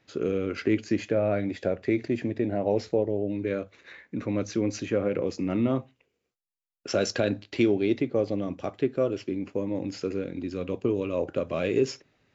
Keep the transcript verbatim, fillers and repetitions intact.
äh, schlägt sich da eigentlich tagtäglich mit den Herausforderungen der Informationssicherheit auseinander. Das heißt, kein Theoretiker, sondern Praktiker. Deswegen freuen wir uns, dass er in dieser Doppelrolle auch dabei ist.